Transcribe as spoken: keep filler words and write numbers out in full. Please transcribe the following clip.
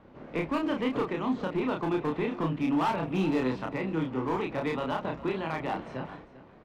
E quando ha detto che non sapeva come poter continuare a vivere sapendo il dolore che aveva dato a quella ragazza,